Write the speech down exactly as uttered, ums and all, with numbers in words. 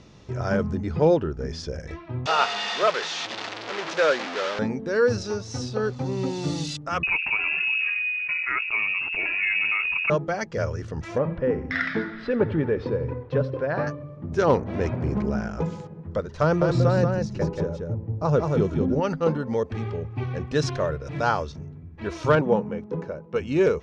The eye of the beholder, they say. Ah, rubbish. Let me tell you, darling, there is a certain... a back alley from front page. Symmetry, they say. Just that? Don't make me laugh. By the time those scientists catch up, I'll have fielded one hundred more people and discarded a thousand. Your friend won't make the cut, but you...